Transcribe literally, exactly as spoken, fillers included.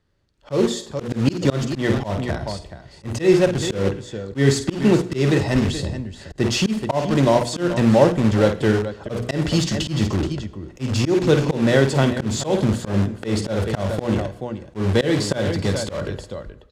host of the Meet the Entrepreneur podcast. In today's episode, we are speaking with David Henderson, the Chief Operating Officer and Marketing Director of M P Strategic Group, a geopolitical maritime consulting firm based out of California. We're very excited to get started.